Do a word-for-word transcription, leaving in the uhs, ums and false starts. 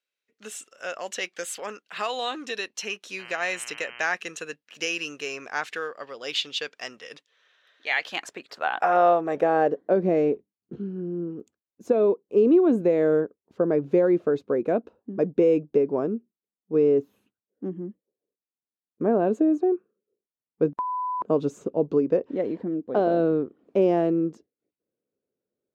this. Uh, I'll take this one. How long did it take you guys to get back into the dating game after a relationship ended? Yeah, I can't speak to that. Oh my god. Okay. So Amy was there for my very first breakup, mm-hmm. my big, big one with. Mm-hmm. Am I allowed to say his name? With. I'll just I'll bleep it. Yeah, you can bleep uh, it. And